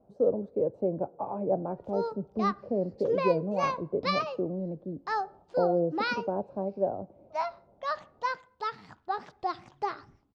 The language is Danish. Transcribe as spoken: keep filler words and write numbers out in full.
sidder du måske og tænker, åh, jeg magter ikke sådan en bootcamp her i januar i den her tunge energi. Og øh, så kan du bare trække vejret.